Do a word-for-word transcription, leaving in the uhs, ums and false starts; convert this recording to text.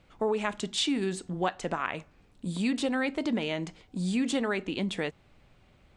where we have to choose what to buy. You generate the demand, you generate the interest.